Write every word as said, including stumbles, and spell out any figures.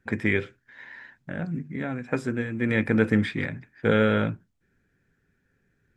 كتير. يعني يعني تحس إن الدنيا كده تمشي يعني. ف